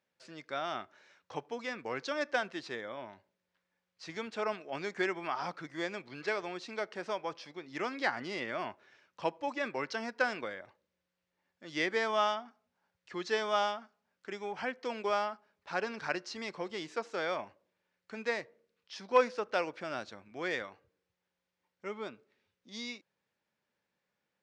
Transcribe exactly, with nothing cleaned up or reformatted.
그러니까 겉보기엔 멀쩡했다는 뜻이에요. 지금처럼 어느 교회를 보면 아, 그 교회는 문제가 너무 심각해서 뭐 죽은 이런 게 아니에요. 겉보기엔 멀쩡했다는 거예요. 예배와 교제와 그리고 활동과 바른 가르침이 거기에 있었어요. 근데 죽어 있었다고 표현하죠. 뭐예요? 여러분, 이